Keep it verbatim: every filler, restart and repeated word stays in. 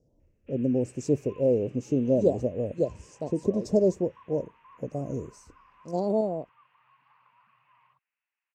in the more specific area of machine learning, yeah. is that right? Yes, that's So could right. you tell us what, what, what that is? Uh,